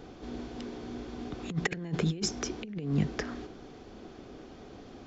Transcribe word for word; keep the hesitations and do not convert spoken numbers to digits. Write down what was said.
Интернет есть или нет?